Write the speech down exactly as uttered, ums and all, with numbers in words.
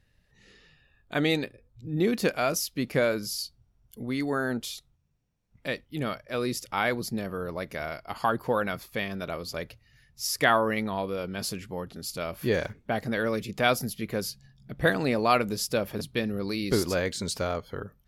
I mean, new to us because we weren't, you know, at least I was never like a, a hardcore enough fan that I was like scouring all the message boards and stuff. Yeah. Back in the early two thousands, because apparently a lot of this stuff has been released. Bootlegs and stuff. Or